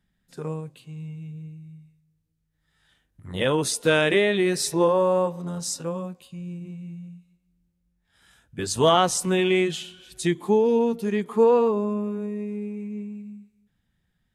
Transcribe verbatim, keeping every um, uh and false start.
Не устарели словно сроки, безвластны лишь текут рекой.